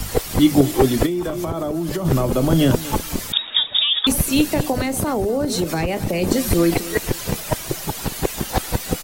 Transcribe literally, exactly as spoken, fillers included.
Igor Oliveira para o Jornal da Manhã. A Cívica começa hoje e vai até dezoito.